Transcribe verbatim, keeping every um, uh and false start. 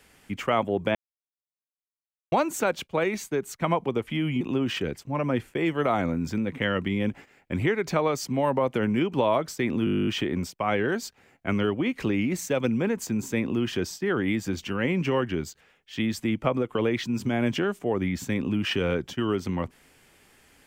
travel ban. One such place that's come up with a few, Lucia. It's one of my favorite islands in the Caribbean. And here to tell us more about their new blog, Saint Lucia Inspires, and their weekly Seven Minutes in Saint Lucia series is Geraine Georges. She's the Public Relations Manager for the Saint Lucia Tourism Authority.